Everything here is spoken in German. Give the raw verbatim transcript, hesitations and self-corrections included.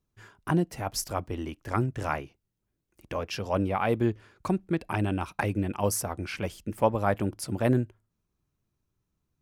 Anne Terpstra belegt Rang drei. Die deutsche Ronja Eibel kommt mit einer nach eigenen Aussagen schlechten Vorbereitung zum Rennen